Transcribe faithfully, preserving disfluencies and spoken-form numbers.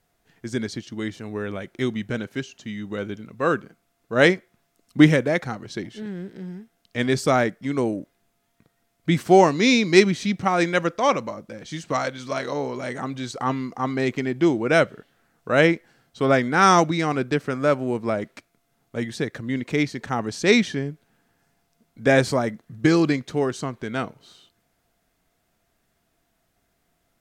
is in a situation where like it would be beneficial to you rather than a burden, right? We had that conversation. Mm-hmm. And it's like, you know, before me, maybe she probably never thought about that. She's probably just like, oh, like I'm just, I'm, I'm making it do whatever. Right. So like now we on a different level of like, like you said, communication, conversation that's like building towards something else.